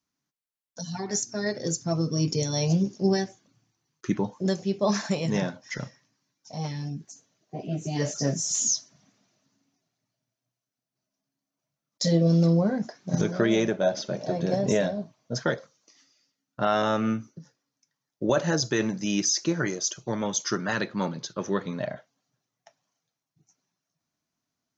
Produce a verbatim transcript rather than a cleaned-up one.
The hardest part is probably dealing with people. The people, yeah. Yeah, true. And the easiest is doing the work. The creative know. aspect of I doing it. Yeah, so. That's great. Um, what has been the scariest or most dramatic moment of working there?